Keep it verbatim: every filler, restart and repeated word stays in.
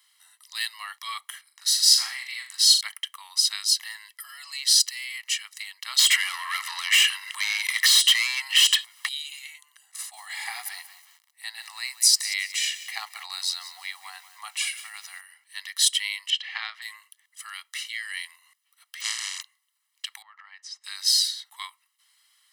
landmark book, The Society of the Spectacle, says, in an early stage of the Industrial Revolution, we exchanged being for having. And in late stage capitalism, we went much further and exchanged having for appearing. Appearing. Debord writes this, quote,